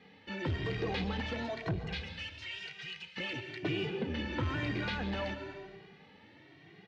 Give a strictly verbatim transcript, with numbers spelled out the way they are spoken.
I ain't got no